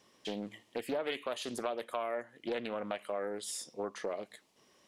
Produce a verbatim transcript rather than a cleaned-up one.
If you have any questions about the car, any one of my cars or truck,